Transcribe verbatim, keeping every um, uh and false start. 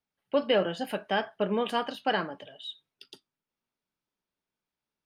Pot veure's afectat per molts altres paràmetres.